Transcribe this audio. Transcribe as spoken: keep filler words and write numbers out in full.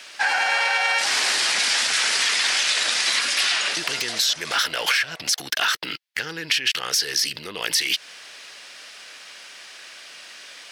Übrigens, wir machen auch Schadensgutachten. Garlensche Straße siebenundneunzig.